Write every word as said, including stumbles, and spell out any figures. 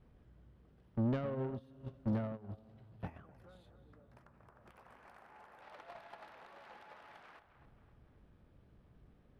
knows no bounds.